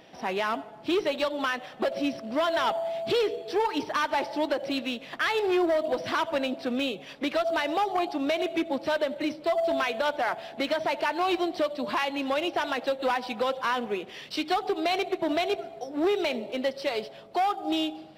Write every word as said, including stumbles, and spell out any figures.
I am. He's a young man, but he's grown up. He's through his advice, through the T V. I knew what was happening to me because my mom went to many people, tell them, please talk to my daughter because I cannot even talk to her anymore. Anytime I talk to her, she got angry. She talked to many people, many women in the church, called me